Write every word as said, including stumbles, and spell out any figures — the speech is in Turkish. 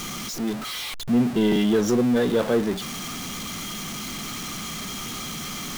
e, yazılım ve yapay zeka